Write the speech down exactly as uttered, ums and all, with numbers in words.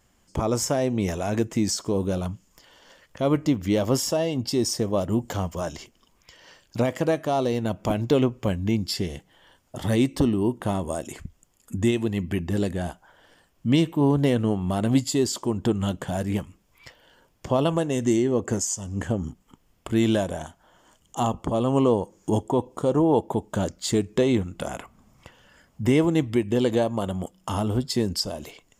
ఫలసాయం ఎలాగ తీసుకోగలం? కాబట్టి వ్యవసాయం చేసేవారు కావాలి, రకరకాలైన పంటలు పండించే రైతులు కావాలి. దేవుని బిడ్డలుగా మీకు నేను మనవి చేసుకుంటున్న కార్యం, పొలం అనేది ఒక సంఘం. ప్రియులారా, ఆ పొలంలో ఒక్కొక్కరు ఒక్కొక్క చెట్టై ఉంటారు. దేవుని బిడ్డలుగా మనము ఆలోచించాలి.